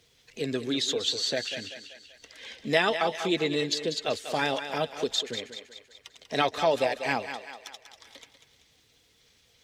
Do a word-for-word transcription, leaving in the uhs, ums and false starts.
in the resources section. Now I'll create an instance of file output stream, and I'll call that out.